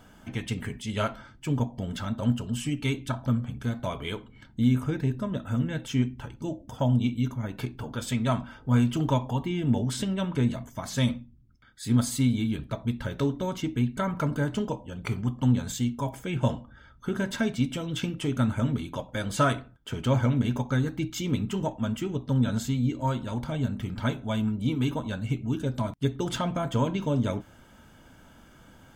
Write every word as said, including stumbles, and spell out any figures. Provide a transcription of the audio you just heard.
嘅政權之一，中國共產黨總書記習近平嘅代表，而佢哋今日響呢一處提高抗議以及係祈禱嘅聲音，為中國嗰啲冇聲音嘅人發聲。史密斯議員特別提到多次被監禁嘅中國人權活動人士郭飛雄，佢嘅妻子張青最近響美國病逝。除咗響美國嘅一啲知名中國民主活動人士以外，猶太人團體維吾爾美國人協會嘅代表亦都參加咗呢個遊